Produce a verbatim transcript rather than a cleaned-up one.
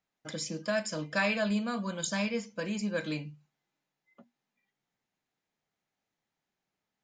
Altres ciutats: El Caire, Lima, Buenos Aires, París i Berlín.